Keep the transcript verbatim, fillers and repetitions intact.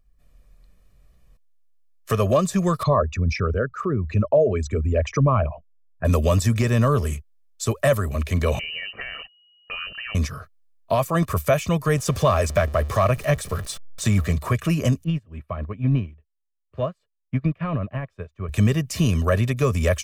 For the ones who work hard to ensure their crew can always go the extra mile, and the ones who get in early so everyone can go home. Grainger, offering professional-grade supplies backed by product experts so you can quickly and easily find what you need. Plus, you can count on access to a committed team ready to go the extra